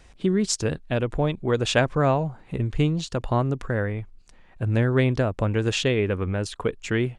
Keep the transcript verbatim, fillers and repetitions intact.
He reached it at a point where the chaparral impinged upon the prairie, and there reined up under the shade of a mezquit tree.